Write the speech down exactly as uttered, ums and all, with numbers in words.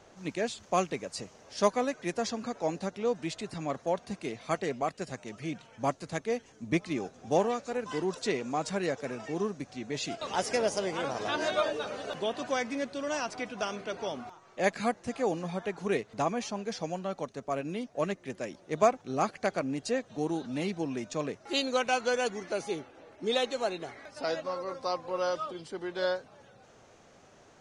নিকেশ পাল্টে গেছে। সকালে ক্রেতা সংখ্যা কম থাকলেও বৃষ্টি থামার পর থেকে হাটে বাড়তে থাকে ভিড়, বাড়তে থাকে বিক্রিও। বড় আকারের গরুর চেয়ে মাঝারি আকারের গরুর বিক্রি বেশি। আজকে বেচা বিক্রি ভালো, গত কয়েকদিনের তুলনায় আজকে একটু দামটা কম। এক হাট থেকে অন্য হাটে ঘুরে দামের সঙ্গে সমন্বয় করতে পারেননি অনেক ক্রেতাই। এবার লাখ টাকার নিচে গরু নেই বললেই চলে। তিন ঘন্টা ধরে ঘুরতেছি, মিলাইতে পারি না। তারপরে তিনশো ফিটে